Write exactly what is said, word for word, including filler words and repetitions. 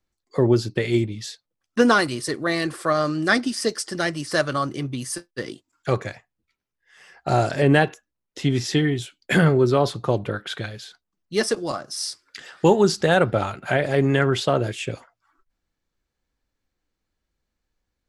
or was it the eighties? The nineties. It ran from ninety-six to ninety-seven on N B C. Okay. Uh, and that T V series was also called Dark Skies. Yes, it was. What was that about? I, I never saw that show.